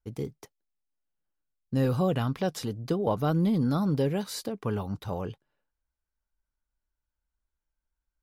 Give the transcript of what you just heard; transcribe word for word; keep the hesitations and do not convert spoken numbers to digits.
dit. Nu hörde han plötsligt dova nynnande röster på långt håll.